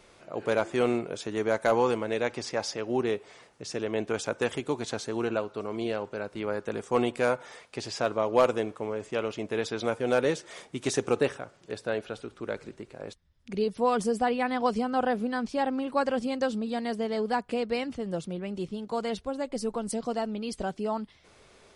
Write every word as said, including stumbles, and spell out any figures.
operación se lleve a cabo de manera que se asegure ese elemento estratégico, que se asegure la autonomía operativa de Telefónica, que se salvaguarden, como decía, los intereses nacionales y que se proteja esta infraestructura crítica. Grifols estaría negociando refinanciar mil cuatrocientos millones de deuda que vence en dos mil veinticinco después de que su Consejo de Administración